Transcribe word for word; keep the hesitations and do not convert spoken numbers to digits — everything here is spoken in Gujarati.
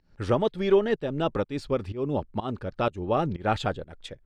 રમતવીરોને તેમના પ્રતિસ્પર્ધીઓનું અપમાન કરતા જોવા નિરાશાજનક છે.